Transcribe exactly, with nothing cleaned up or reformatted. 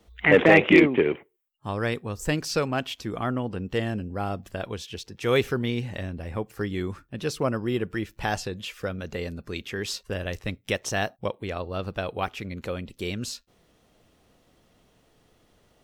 And, and thank, thank you. you, too. All right. Well, thanks so much to Arnold and Dan and Rob. That was just a joy for me, and I hope for you. I just want to read a brief passage from A Day in the Bleachers that I think gets at what we all love about watching and going to games.